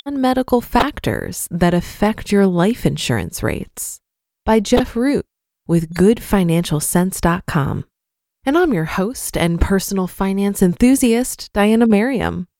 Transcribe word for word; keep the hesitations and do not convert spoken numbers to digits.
non-medical factors that affect your life insurance rates by Jeff Root with good financial sense dot com. And I'm your host and personal finance enthusiast, Diana Merriam.